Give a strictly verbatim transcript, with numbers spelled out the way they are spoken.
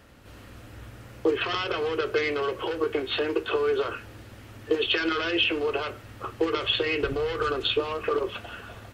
My father would have been a Republican sympathiser. His generation would have would have seen the murder and slaughter of